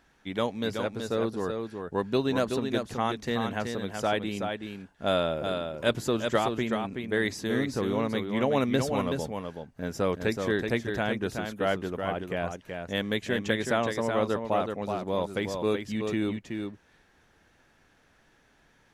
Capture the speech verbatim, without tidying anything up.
You don't miss, you don't episodes, miss episodes, or, or we're building we're up building some good up content, content and have some exciting, have some exciting uh, uh, episodes, episodes dropping, dropping very soon. Very so we want to make so you don't want to miss, one, miss one of them. And so and take so your take the time to subscribe to the podcast, and make sure and check us out on some of our other platforms as well: Facebook, YouTube.